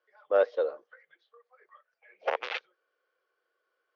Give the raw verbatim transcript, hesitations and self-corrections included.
مع السلامة.